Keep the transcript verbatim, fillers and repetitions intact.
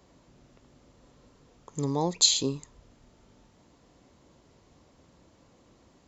ну молчи